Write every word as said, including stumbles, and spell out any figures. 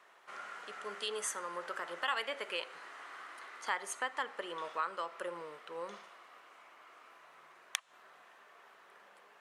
i puntini sono molto carini, però vedete che, cioè, rispetto al primo, quando ho premuto,